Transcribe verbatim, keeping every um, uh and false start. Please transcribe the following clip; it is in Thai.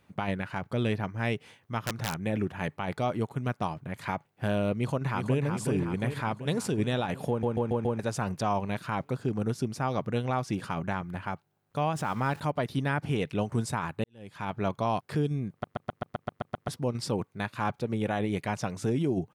ไปนะครับก็เลยทำให้บางคำถามเนี่ยหลุดหายไปก็ยกขึ้นมาตอบนะครับเอ่อมีคนถามเรื่องหนังสือนะครับหนังสือเนี่ยหลายคนคนจะสั่งจองนะครับก็คือมนุษย์ซึมเศร้ากับเรื่องเล่าสีขาวดำนะครับก็สามารถเข้าไปที่หน้าเพจลงทุนศาสตร์ได้เลยครับแล้วก็ขึ้นบนสุดนะครับจะมีรายละเอียดการสั่งซื้ออยู่